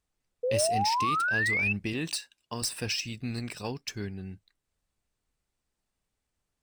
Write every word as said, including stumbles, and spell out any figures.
Es entsteht also ein Bild aus verschiedenen Grautönen.